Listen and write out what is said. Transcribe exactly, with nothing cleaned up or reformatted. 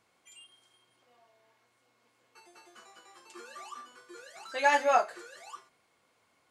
So guys, look.